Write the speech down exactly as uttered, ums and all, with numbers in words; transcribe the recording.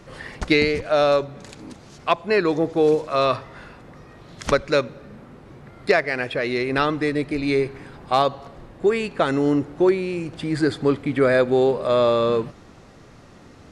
कि अपने लोगों को आ, मतलब क्या कहना चाहिए, इनाम देने के लिए आप कोई कानून, कोई चीज़ इस मुल्क की जो है वो आ,